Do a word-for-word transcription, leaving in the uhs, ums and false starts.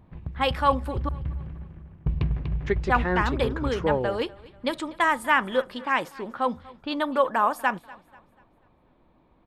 hay không phụ thuộc trong tám đến mười năm tới. Nếu chúng ta giảm lượng khí thải xuống không, thì nồng độ đó giảm